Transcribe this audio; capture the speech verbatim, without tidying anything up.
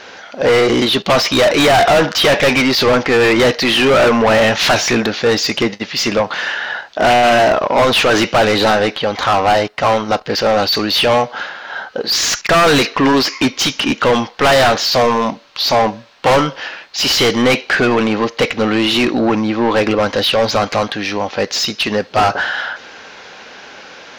Et je pense qu'il y a, il y a un Tiaka qui dit souvent qu'il y a toujours un moyen facile de faire ce qui est difficile. Donc, euh, on ne choisit pas les gens avec qui on travaille quand la personne a la solution. Quand les clauses éthiques et compliance sont, sont bonnes, si ce n'est qu'au niveau technologie ou au niveau réglementation, on s'entend toujours en fait. Si tu n'es pas